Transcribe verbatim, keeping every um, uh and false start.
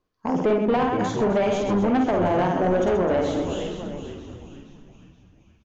El temple es cobreix amb una teulada de dos aiguavessos.